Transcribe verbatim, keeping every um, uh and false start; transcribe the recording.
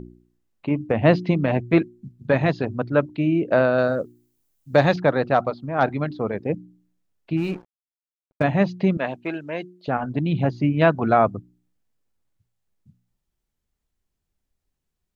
कि बहस थी महफिल। बहस है मतलब कि अ, बहस कर रहे थे आपस में, आर्ग्यूमेंट्स हो रहे थे कि बहस थी महफिल में चांदनी हंसी या गुलाब।